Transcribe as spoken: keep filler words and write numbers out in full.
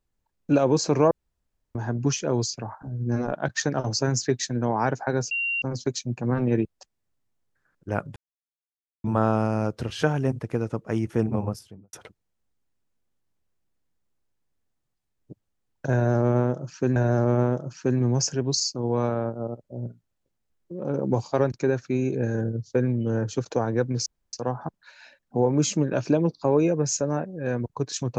لا بص، الرعب ما بحبوش قوي الصراحه، ان انا اكشن او ساينس فيكشن، لو عارف حاجه ساينس فيكشن كمان يا ريت. لا، ما ترشح لي انت كده، طب اي فيلم مصري مثلا. آه فيلم آه فيلم مصري، بص هو آه مؤخرا كده في آه فيلم آه، شفته عجبني الصراحه. هو مش من الافلام القويه، بس انا آه ما كنتش